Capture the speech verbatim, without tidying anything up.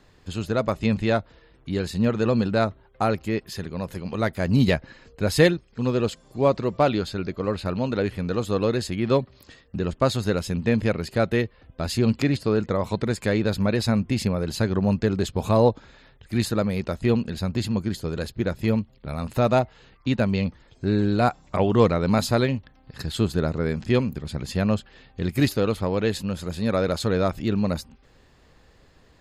Jesús de la Paciencia y el Señor de la Humildad, al que se le conoce como la Cañilla. Tras él, uno de los cuatro palios, el de color salmón de la Virgen de los Dolores, seguido de los pasos de la Sentencia, Rescate, Pasión, Cristo del Trabajo, Tres Caídas, María Santísima del Sacro Monte, el Despojado, el Cristo de la Meditación, el Santísimo Cristo de la Expiración, la Lanzada y también la Aurora. Además salen Jesús de la Redención, de los Salesianos, el Cristo de los Favores, Nuestra Señora de la Soledad y el Monasterio